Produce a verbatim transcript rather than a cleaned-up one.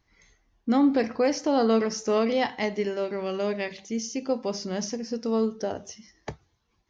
Non per questo la loro storia ed il loro valore artistico possono essere sottovalutati.